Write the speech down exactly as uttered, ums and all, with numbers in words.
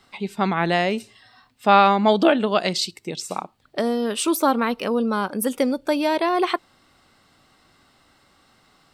يفهم علي. فموضوع اللغة أي شيء كتير صعب. أه شو صار معك أول ما نزلت من الطيارة لحتى